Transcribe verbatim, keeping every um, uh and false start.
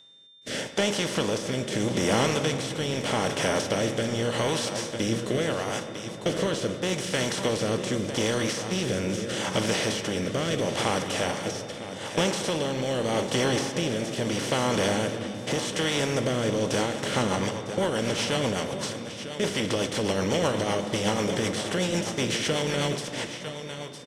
Thank you for listening to Beyond the Big Screen podcast. I've been your host, Steve Guerra. Of course, a big thanks goes out to Gary Stevens of the History in the Bible podcast. Links to learn more about Gary Stevens can be found at history in the bible dot com or in the show notes. If you'd like to learn more about Beyond the Big Screen, see show notes